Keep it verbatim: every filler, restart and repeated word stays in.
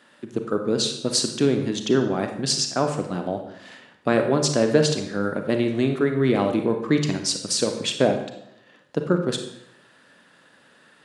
with the purpose of subduing his dear wife, Missus Alfred Lamel, by at once divesting her of any lingering reality or pretense of self-respect. The purpose